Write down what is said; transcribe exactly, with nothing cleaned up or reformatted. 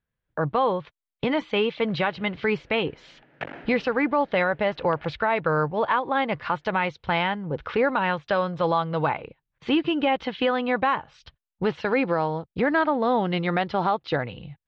or both, in a safe and judgment-free space. Your Cerebral therapist or prescriber will outline a customized plan with clear milestones along the way, so you can get to feeling your best. With Cerebral, you're not alone in your mental health journey.